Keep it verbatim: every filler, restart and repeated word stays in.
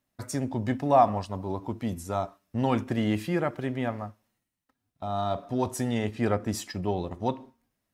картинку Бипла можно было купить за ноль целых три эфира примерно. По цене эфира тысячу долларов. Вот